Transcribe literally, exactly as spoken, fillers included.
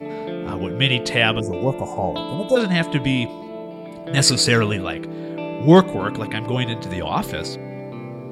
uh, what many tab as a workaholic. And it doesn't have to be necessarily like work work, like I'm going into the office.